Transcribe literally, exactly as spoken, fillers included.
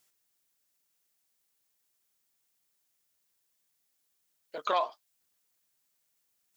اقرأ.